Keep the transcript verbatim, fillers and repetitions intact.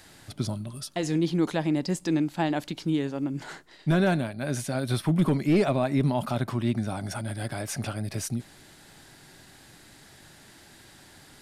was Besonderes. Also nicht nur Klarinettistinnen fallen auf die Knie, sondern... Nein, nein, nein. Es ist das Publikum eh, aber eben auch gerade Kollegen sagen, es ist einer der geilsten Klarinettisten.